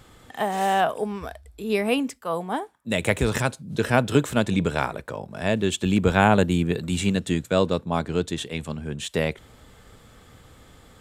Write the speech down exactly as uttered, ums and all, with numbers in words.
uh, om hierheen te komen? Nee, kijk, er gaat, er gaat druk vanuit de liberalen komen. Hè? Dus de liberalen die, die zien natuurlijk wel dat Mark Rutte is een van hun sterk